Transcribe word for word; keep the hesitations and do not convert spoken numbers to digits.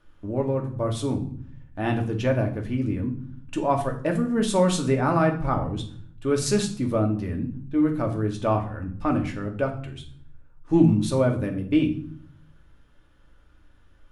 warlord of Barsoom, and of the Jeddak of Helium, to offer every resource of the Allied powers to assist Yuvan Din to recover his daughter and punish her abductors, whomsoever they may be.